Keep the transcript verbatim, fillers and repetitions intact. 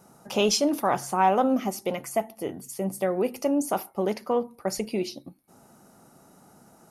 No application for asylum has been accepted since they are victims of political persecution.